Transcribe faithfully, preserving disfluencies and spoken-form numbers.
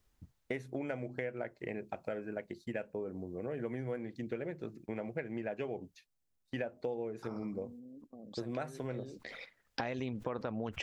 es una mujer la que, a través de la que gira todo el mundo, ¿no? Y lo mismo en El Quinto Elemento, una mujer, Milla Jovovich, gira todo ese mundo. Entonces, o sea, más o menos... A él le importa mucho